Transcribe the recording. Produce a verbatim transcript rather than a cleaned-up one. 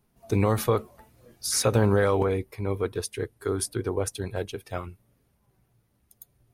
The Norfolk Southern Railway Kenova District goes through the western edge of town.